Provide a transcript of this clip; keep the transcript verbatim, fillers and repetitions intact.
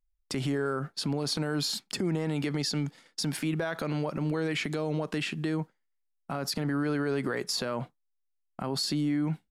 to hear some listeners tune in and give me some some feedback on what and where they should go and what they should do. Uh, it's going to be really, really great. So I will see you